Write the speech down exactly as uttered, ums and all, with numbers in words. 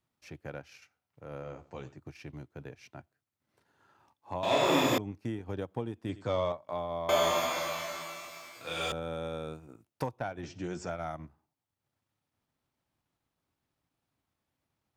sikeres politikusi működésnek. Ha abban ki, hogy a politika a, a, a totális győzelem